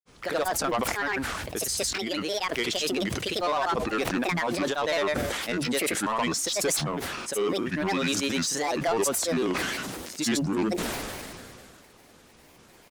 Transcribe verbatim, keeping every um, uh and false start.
That's our fun. It's just the application to people up the knowledge out there and just from the system. So we can really use it to go to just